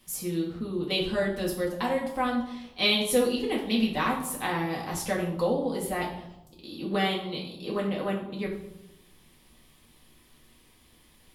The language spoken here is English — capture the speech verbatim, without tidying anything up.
to who they've heard those words uttered from. And so even if maybe that's a, a starting goal, is that when when when you're